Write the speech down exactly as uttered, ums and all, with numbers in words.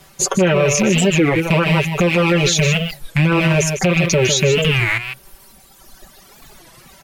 Square is usually a form of coloration known as contour shading.